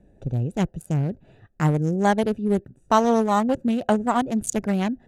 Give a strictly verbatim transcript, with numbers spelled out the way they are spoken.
today's episode. I would love it if you would follow along with me over on Instagram.